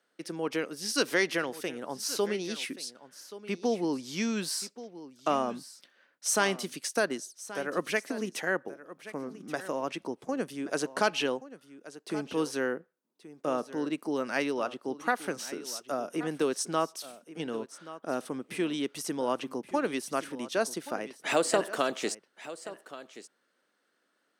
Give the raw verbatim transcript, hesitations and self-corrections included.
It's a more general. This is a very general thing, and on so many issues, people will use um, scientific studies that are objectively terrible from a methodological point of view as a cudgel to impose their uh, political and ideological preferences, uh, even though it's not, you know, uh, from a purely epistemological point of view, it's not really justified. How self-conscious? How self-conscious?